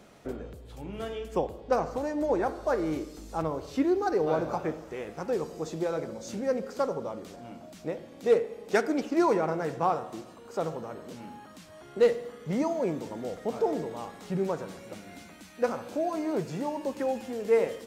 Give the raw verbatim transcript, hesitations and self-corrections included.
そんなに？そうだからそれもやっぱりあの昼まで終わるカフェって、はいはい、例えばここ渋谷だけども渋谷に腐るほどあるよね。うん、ねで逆に昼をやらないバーだって腐るほどあるよね。うん、で美容院とかもほとんどが昼間じゃないですか。はい、だからこういう需要と供給で